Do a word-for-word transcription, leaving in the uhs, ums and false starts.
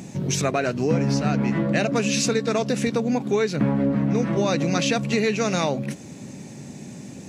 os trabalhadores, sabe? Era para a Justiça Eleitoral ter feito alguma coisa. Não pode. Uma chefe de regional